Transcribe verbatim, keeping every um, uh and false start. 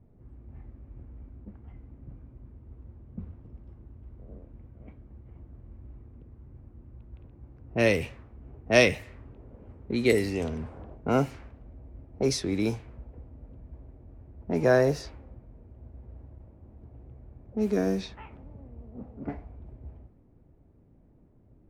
Hey, hey, what you guys doing? Huh? Hey, sweetie. Hey, guys. Hey, guys.